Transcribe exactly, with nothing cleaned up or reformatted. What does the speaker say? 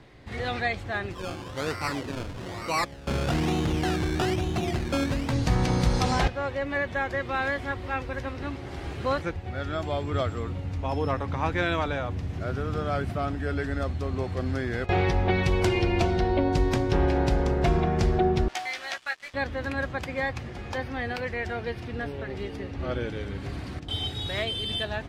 আমরা স্থান কো বড় স্থান কো हमारे तो आगे मेरे दादे बाबे सब काम करे कम से कम बहुत। मेरा नाम बाबू राठौड़। बाबू राठौड़ कहाँ के रहने वाले हैं आप? ऐसे तो राजस्थान के, लेकिन अब तो लोकल में ही है। मेरे पति करते थे, मेरे पति के दस महीनों की डेट हो गई, इसकी नस पड़ गई थी। अरे अरे अरे मैं इनकलाब